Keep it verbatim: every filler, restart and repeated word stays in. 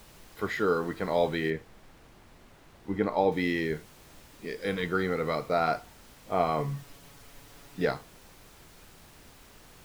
for sure, we can all be, we can all be in agreement about that. Um, yeah.